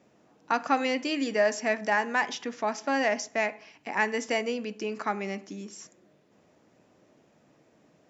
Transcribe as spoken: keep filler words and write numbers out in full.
our community leaders have done much to foster respect and understanding between communities